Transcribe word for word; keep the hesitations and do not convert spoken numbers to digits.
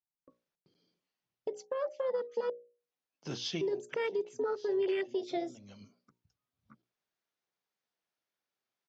It's both for the planet. The scene looks good. It's more familiar features.